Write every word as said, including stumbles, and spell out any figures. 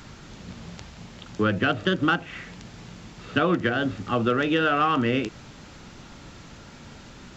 were just as much soldiers of the regular army